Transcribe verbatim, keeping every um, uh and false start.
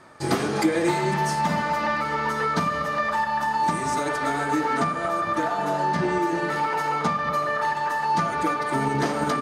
Горит из окна видна вдали, так откуда